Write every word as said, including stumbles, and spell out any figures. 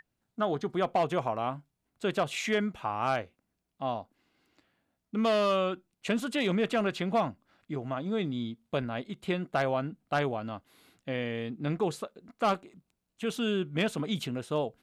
那我就不要报就好了，这叫宣牌哦。那么全世界有没有这样的情况？有嘛？因为你本来一天待完待完啊，呃，能够大就是没有什么疫情的时候，